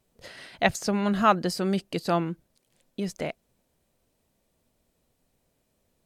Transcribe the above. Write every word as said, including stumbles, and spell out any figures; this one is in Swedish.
Eftersom hon hade så mycket som, just det,